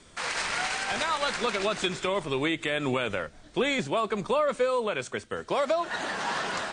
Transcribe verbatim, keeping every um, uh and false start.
And now let's look at what's in store for the weekend weather. Please welcome Chlorophyll Lettuce Crisper. Chlorophyll?